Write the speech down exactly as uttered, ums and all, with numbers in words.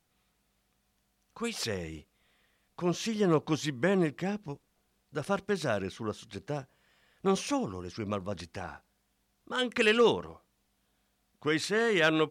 Quei sei consigliano così bene il capo da far pesare sulla società non solo le sue malvagità, ma anche le loro. Quei sei hanno